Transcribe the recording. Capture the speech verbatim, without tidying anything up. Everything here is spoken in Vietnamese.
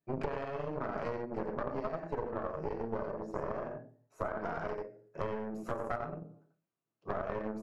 những cái mà em nhận báo giá trên rồi thì em, em sẽ soạn lại, em so sánh và em